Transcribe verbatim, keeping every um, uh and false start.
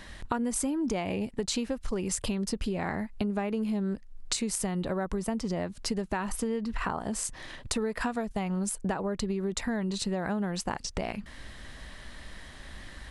On the same day, the chief of police came to Pierre, inviting him to send a representative to the faceted palace to recover things that were to be returned to their owners that day.